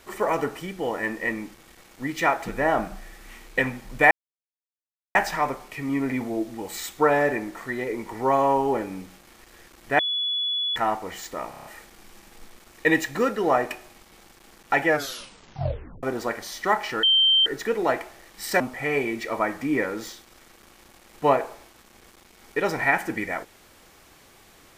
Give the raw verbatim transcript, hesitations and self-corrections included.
for other people and, and reach out to them. And that, that's how the community will, will spread and create and grow, and that's accomplish stuff. And it's good to, like, I guess it is like a structure. It's good to, like, set a page of ideas, but it doesn't have to be that way.